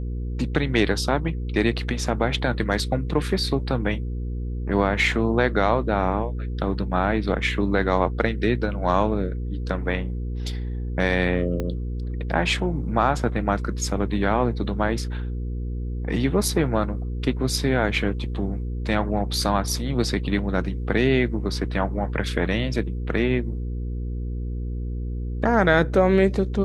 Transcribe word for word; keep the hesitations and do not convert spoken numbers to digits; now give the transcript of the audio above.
de primeira, sabe? Teria que pensar bastante, mas como professor também. Eu acho legal dar aula e tudo mais, eu acho legal aprender dando aula e também é, acho massa a temática de sala de aula e tudo mais. E você, mano, o que que você acha? Tipo, tem alguma opção assim? Você queria mudar de emprego? Você tem alguma preferência de emprego? Cara, atualmente eu tô